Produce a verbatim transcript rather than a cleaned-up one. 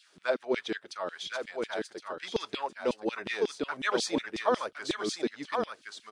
That Voyager guitar is that Voyager guitar. For people that don't know what it is, I've never seen a guitar like this. I've never seen a guitar like this.